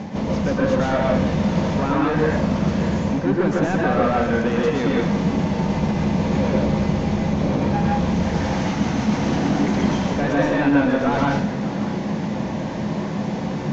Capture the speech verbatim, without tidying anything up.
Spit this trout, flounder, and good snapper out there today too. Guys, I stand on the rock.